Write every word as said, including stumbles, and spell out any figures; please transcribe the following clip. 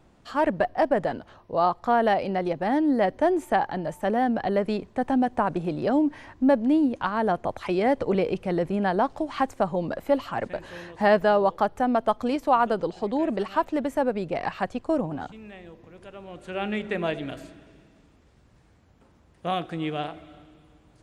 حرب أبدا، وقال إن اليابان لا تنسى أن السلام الذي تتمتع به اليوم مبني على تضحيات أولئك الذين لاقوا حتفهم في الحرب. هذا وقد تم تقليص عدد الحضور بالحفل بسبب جائحة كورونا.